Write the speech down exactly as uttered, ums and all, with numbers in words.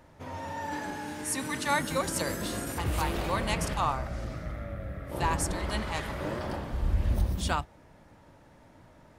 Supercharge your search and find your next car faster than ever. Shop.